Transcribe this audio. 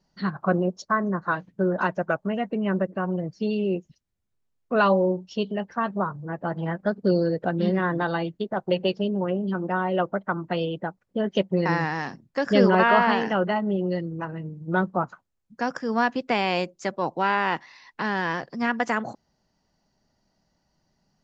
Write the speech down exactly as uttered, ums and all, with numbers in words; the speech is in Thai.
หาคอนเนคชันนะคะคืออาจจะแบบไม่ได้เป็นงานประจำอย่างที่เราคิดและคาดหวังนะตอนเนี้ยก็คือตอนอืนี้งานอะไรมที่แบบเล็กๆน้อยๆทำได้เราก็ทำไปแบบเพื่อเก็บเงิอ่านก็อย่างน้อยคือว่า ก็ให้เราได้มีเงินอะไรมากกว่าก็คือว่าพี่แต่จะบอกว่าอ่างานประจำ